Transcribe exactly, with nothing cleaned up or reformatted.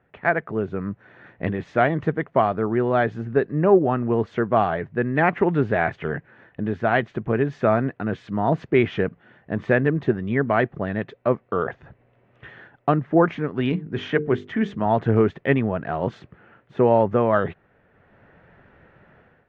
cataclysm, and his scientific father realizes that no one will survive the natural disaster and decides to put his son on a small spaceship and send him to the nearby planet of Earth. Unfortunately, the ship was too small to host anyone else, so although our